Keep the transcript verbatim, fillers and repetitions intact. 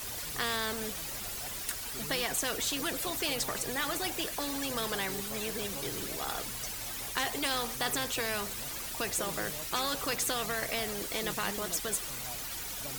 Um, but yeah, so she went full Phoenix Force, and that was like the only moment I really, really loved. Uh, no, that's not true. Quicksilver. All of Quicksilver in, in Apocalypse was